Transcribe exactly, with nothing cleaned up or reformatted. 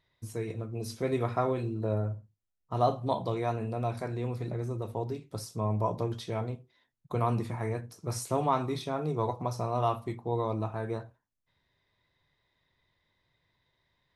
ازاي؟ انا بالنسبه لي بحاول آه، على قد ما اقدر يعني ان انا اخلي يومي في الاجازه ده فاضي، بس ما بقدرش يعني يكون عندي فيه حاجات. بس لو ما عنديش يعني بروح مثلا العب فيه كوره ولا حاجه.